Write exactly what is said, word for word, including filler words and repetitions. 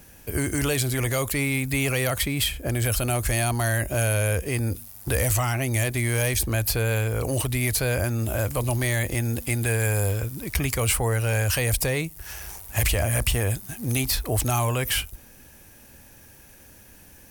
U, u leest natuurlijk ook die, die reacties. En u zegt dan ook van ja, maar uh, in de ervaring hè, die u heeft met uh, ongedierte en uh, wat nog meer in, in de kliko's voor uh, G F T, heb je, heb je niet of nauwelijks